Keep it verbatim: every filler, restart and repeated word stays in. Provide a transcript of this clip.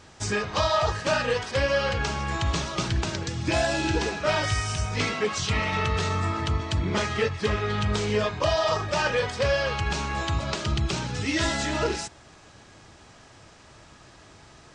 آخر تر دل بستی به چی مگه دنیا باورته یه جور